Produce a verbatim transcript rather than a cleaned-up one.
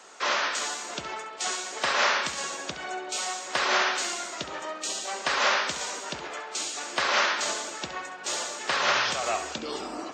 Shut up. No.